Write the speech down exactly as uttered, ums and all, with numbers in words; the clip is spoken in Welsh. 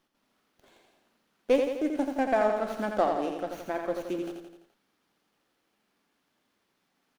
Beth yw pethau fel dros Nadolig os nag oes dim